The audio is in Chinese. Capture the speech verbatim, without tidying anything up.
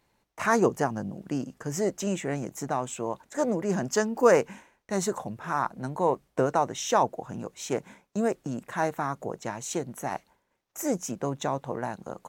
他有这样的努力，可是经济学人也知道说这个努力很珍贵，但是恐怕能够得到的效果很有限，因为已开发国家现在自己都焦头烂额，